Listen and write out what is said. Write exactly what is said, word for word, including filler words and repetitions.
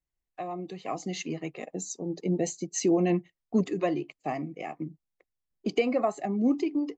ähm, durchaus eine schwierige ist und Investitionen gut überlegt sein werden. Ich denke, was ermutigend